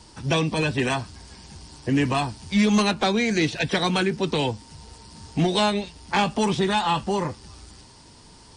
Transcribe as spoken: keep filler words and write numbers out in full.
down pala sila. Hindi ba? Yung mga Tawilis at saka Maliputo, mukhang apor sila, apor.